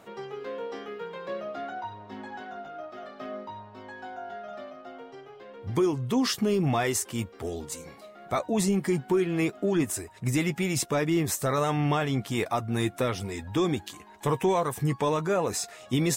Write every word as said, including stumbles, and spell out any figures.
Был душный майский полдень. По узенькой пыльной улице, где лепились по обеим сторонам маленькие одноэтажные домики, тротуаров не полагалось, и места